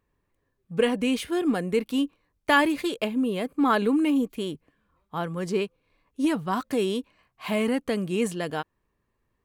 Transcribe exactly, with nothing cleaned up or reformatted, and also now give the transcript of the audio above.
برہدیشور مندر کی تاریخی اہمیت معلوم نہیں تھی اور مجھے یہ واقعی حیرت انگیز لگا۔